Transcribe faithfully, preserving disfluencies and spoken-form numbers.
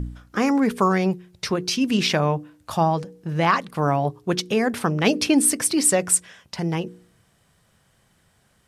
I am referring to a T V show called That Girl, which aired from nineteen sixty-six to nineteen